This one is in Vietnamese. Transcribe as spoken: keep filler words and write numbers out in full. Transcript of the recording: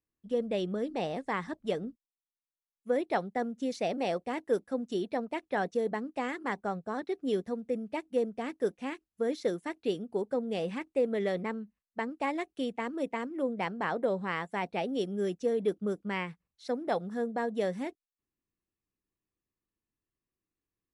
game đầy mới mẻ và hấp dẫn. Với trọng tâm chia sẻ mẹo cá cược không chỉ trong các trò chơi bắn cá mà còn có rất nhiều thông tin các game cá cược khác. Với sự phát triển của công nghệ H T M L năm, bắn cá Lucky tám mươi tám luôn đảm bảo đồ họa và trải nghiệm người chơi được mượt mà, sống động hơn bao giờ hết.